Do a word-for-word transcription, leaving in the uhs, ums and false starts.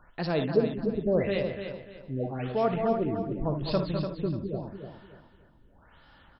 As I looked at the bed, I trod heavily upon something similar.